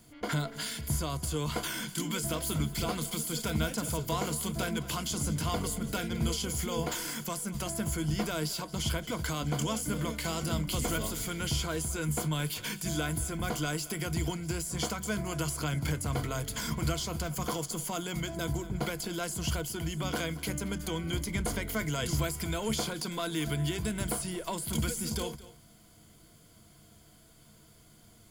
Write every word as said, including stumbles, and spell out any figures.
Zato, du bist absolut planlos, bist durch dein Alter verwahrlost und deine Punches sind harmlos mit deinem Nuschelflow. Was sind das denn für Lieder? Ich hab noch Schreibblockaden, du hast ne Blockade am Kiefer. Was rappst du für ne Scheiße ins Mic? Die Lines immer gleich, Digga, die Runde ist nicht stark, wenn nur das Reimpattern bleibt. Und anstatt einfach raufzufallen mit ner guten Battle-Leistung, schreibst du lieber Reimkette mit unnötigen Zweckvergleich. Du weißt genau, ich schalte mal Leben jeden M C aus, du bist nicht dope.